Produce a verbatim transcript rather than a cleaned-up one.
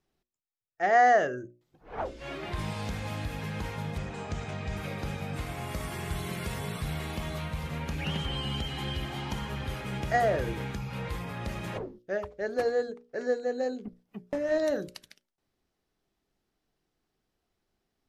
L. L. L L L L L L.